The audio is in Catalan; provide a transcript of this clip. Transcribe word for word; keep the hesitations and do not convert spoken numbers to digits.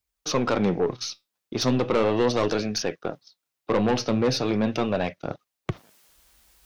són carnívors i són depredadors d'altres insectes, però molts també s'alimenten de nèctar.